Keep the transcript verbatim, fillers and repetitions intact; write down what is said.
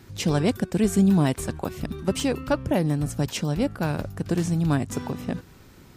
Человек, который занимается кофе. Вообще, как правильно назвать человека, который занимается кофе?